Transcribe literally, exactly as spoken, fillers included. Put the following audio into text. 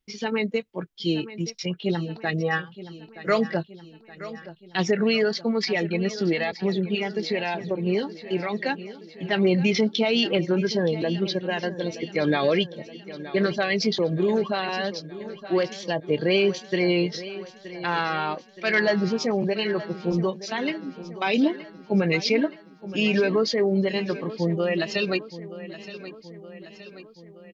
precisamente porque dicen que la montaña ronca, hace ruidos como si alguien estuviera, como si un gigante estuviera dormido y ronca. Y también dicen que ahí es donde se ven las luces raras de las que te hablaba ahorita, que no saben si son brujas o extraterrestres, ah, pero las luces se hunden en lo profundo, salen, bailan como en el cielo y luego se hunden en lo profundo de la selva. Y